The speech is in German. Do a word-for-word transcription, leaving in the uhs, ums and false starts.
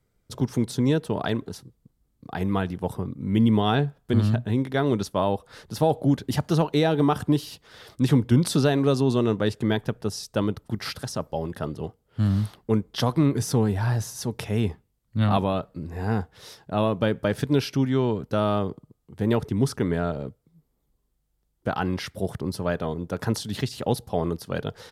gut funktioniert, so ein, einmal die Woche minimal bin mhm. ich hingegangen und das war auch, das war auch gut. Ich habe das auch eher gemacht, nicht, nicht um dünn zu sein oder so, sondern weil ich gemerkt habe, dass ich damit gut Stress abbauen kann. So. Mhm. Und Joggen ist so, ja, es ist okay. Ja. Aber, ja, aber bei, bei Fitnessstudio, da werden ja auch die Muskeln mehr beansprucht und so weiter. Und da kannst du dich richtig auspowern und so weiter.